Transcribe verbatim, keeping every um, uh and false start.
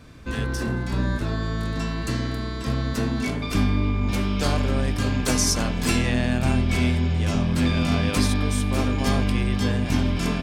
Roikun tässä vieläkin ja vielä joskus varmaankin tehdään.